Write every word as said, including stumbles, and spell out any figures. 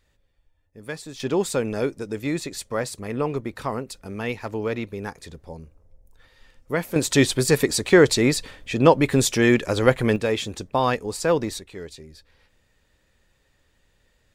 Investors should also note that the views expressed may longer be current and may have already been acted upon. Reference to specific securities should not be construed as a recommendation to buy or sell these securities.